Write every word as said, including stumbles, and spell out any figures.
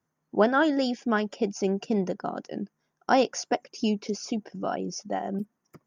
When I leave my kids in kindergarten, I expect you to supervise them.